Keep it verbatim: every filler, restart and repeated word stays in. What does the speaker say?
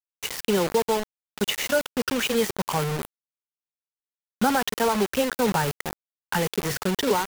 Skinął głową, choć w środku czuł się niespokojnie. Mama czytała mu piękną bajkę, ale kiedy skończyła,